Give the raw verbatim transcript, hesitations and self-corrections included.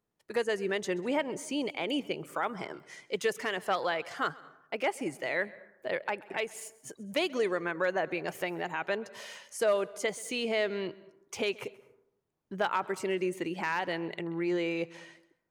Because as you mentioned, we hadn't seen anything from him. It just kind of felt like, huh, I guess he's there. there I, I s- vaguely remember that being a thing that happened. So to see him take the opportunities that he had and, and really